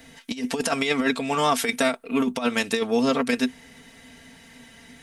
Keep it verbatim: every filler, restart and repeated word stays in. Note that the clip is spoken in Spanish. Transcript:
y después también ver cómo nos afecta grupalmente. Vos de repente